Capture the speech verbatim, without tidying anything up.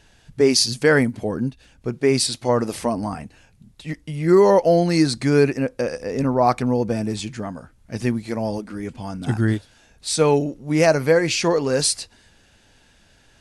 Base is very important, but base is part of the front line. You're only as good in a, in a rock and roll band as your drummer. I think we can all agree upon that. Agreed. So we had a very short list.